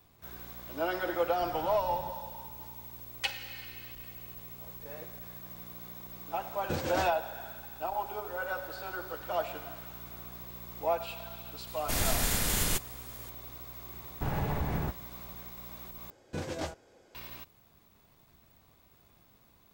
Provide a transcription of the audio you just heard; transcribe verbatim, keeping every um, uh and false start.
And then I'm going to go down below. Okay. Not quite as bad. Now we'll do it right at the center of percussion. Watch the spot now.